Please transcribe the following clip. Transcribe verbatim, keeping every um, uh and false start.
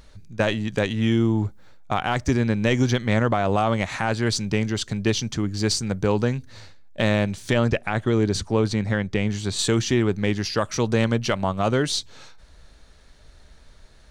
that you, that you uh, acted in a negligent manner by allowing a hazardous and dangerous condition to exist in the building and failing to accurately disclose the inherent dangers associated with major structural damage, among others.